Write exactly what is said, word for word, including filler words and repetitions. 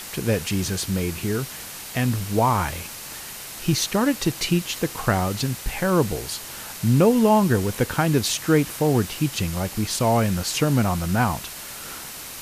that Jesus made here, and why. He started to teach the crowds in parables, no longer with the kind of straightforward teaching like we saw in the Sermon on the Mount.